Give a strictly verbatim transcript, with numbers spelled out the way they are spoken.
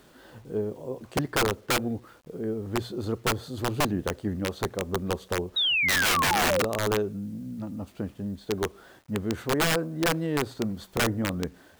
Kilka lat temu złożyli taki wniosek, abym dostał medal, ale na, na szczęście nic z tego nie wyszło. Ja, ja nie jestem spragniony